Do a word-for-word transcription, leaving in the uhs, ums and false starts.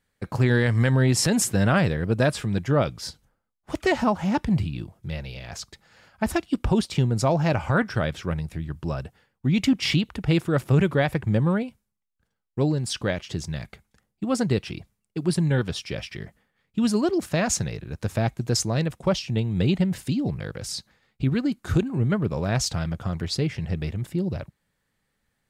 clear memories since then either, but that's from the drugs. What the hell happened to you? Manny asked. I thought you posthumans all had hard drives running through your blood. Were you too cheap to pay for a photographic memory? Roland scratched his neck. He wasn't itchy. It was a nervous gesture. He was a little fascinated at the fact that this line of questioning made him feel nervous. He really couldn't remember the last time a conversation had made him feel that way.